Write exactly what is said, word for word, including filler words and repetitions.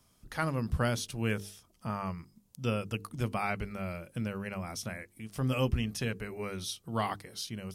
kind of impressed with um, the, the the vibe in the in the arena last night. From the opening tip, it was raucous. You know,